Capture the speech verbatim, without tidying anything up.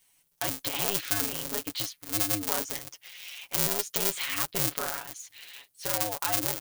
a day for me. Like, it just really wasn't. And those days happen for us. So I went